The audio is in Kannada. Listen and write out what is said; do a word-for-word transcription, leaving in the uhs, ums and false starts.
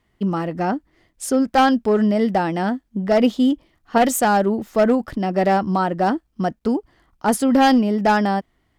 ಈ ಮಾರ್ಗ ಸುಲ್ತಾನ್‌ಪುರ್ ನಿಲ್ದಾಣ, ಗರ್ಹಿ ಹರ್ಸಾರು ಫರೂಖ್ ನಗರ ಮಾರ್ಗ ಮತ್ತು ಅಸುಢ ನಿಲ್ದಾಣ